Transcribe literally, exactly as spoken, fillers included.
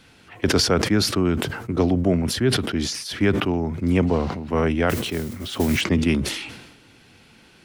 Это соответствует голубому цвету, то есть цвету неба в яркий солнечный день.